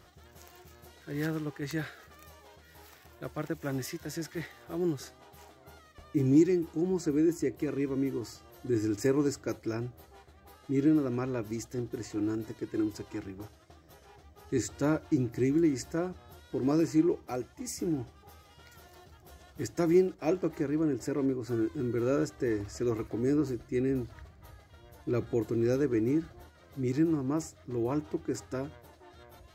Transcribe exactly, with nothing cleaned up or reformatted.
allá lo que es ya la parte planecita, así es que vámonos. Y miren cómo se ve desde aquí arriba, amigos, desde el cerro de Escatlán. Miren nada más la vista impresionante que tenemos aquí arriba. Está increíble y está, por más decirlo, altísimo. Está bien alto aquí arriba en el cerro, amigos. En, en verdad este, se los recomiendo si tienen la oportunidad de venir. Miren nada más lo alto que está